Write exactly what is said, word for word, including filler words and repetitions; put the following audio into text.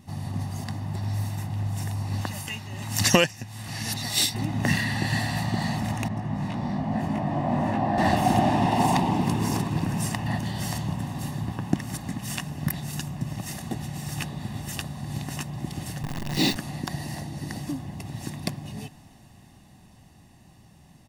J'essaie de... Ouais.